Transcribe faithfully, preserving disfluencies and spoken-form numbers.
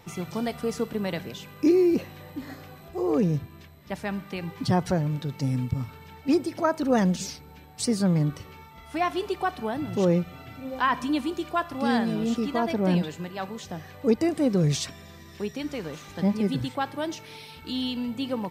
Quando é que foi a sua primeira vez? E... Ui... Já foi há muito tempo? Já foi há muito tempo. vinte e quatro anos, precisamente. Foi há vinte e quatro anos? Foi. Ah, tinha vinte e quatro tinha anos. vinte e quatro que idade é que anos. Tem hoje, Maria Augusta? oitenta e dois. oitenta e dois, portanto oitenta e dois. Tinha vinte e quatro anos. E diga-me